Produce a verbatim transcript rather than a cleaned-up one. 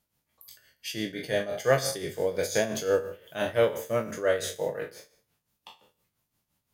She became a trustee for the center and helped fundraise for it.